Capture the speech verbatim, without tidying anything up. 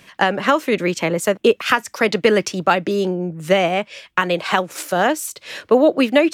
um, health food retailers. So it has credibility by being there and in health first. But what we've noticed